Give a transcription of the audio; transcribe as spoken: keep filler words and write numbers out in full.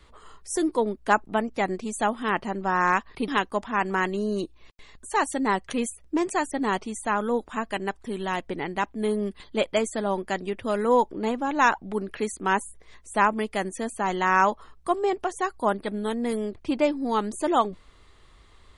ซึ่งกงกับวันจันทร์ที่ยี่สิบห้าธันวาที่หากก็ผ่านมานี้ศาสนาคริสต์แม่นศาสนาที่ชาวโลกพากันนับถือหลายเป็นอันดับหนึ่งและได้ฉลองกันอยู่ทั่วโลกในวาระบุญคริสต์มาสชาวอเมริกันเชื้อสายลาวก็แม่นประชากรจํานวนหนึ่งที่ได้ร่วมฉลอง